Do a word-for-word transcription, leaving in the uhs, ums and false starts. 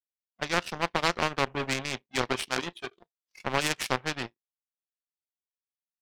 اگر شما فقط آن را ببینید یا بشنوید چطور؟ شما یک شاهدید.